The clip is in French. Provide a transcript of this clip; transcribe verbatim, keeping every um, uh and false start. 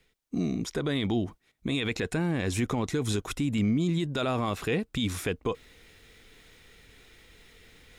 Hum, c'était bien beau. Mais avec le temps, à ce vieux compte-là vous a coûté des milliers de dollars en frais, puis vous faites pas...